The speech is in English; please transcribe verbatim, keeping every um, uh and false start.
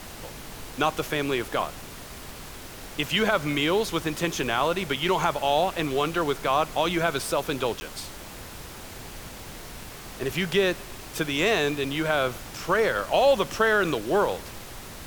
not the family of God. If you have meals with intentionality, but you don't have awe and wonder with God, all you have is self-indulgence. And if you get to the end and you have prayer, all the prayer in the world,